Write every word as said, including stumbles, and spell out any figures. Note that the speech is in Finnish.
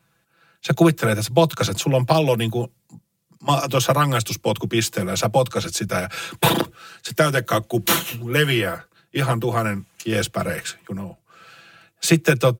Sä kuvittelet, että sä potkaset, sulla on pallo niin kuin tuossa rangaistuspotkupisteellä ja sä potkaset sitä ja pff, se täytekakku pff, leviää ihan tuhannen kiespäreiksi, you know. Sitten tot,